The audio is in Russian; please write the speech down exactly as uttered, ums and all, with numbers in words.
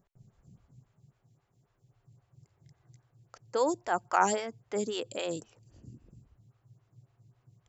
кто такая ториэль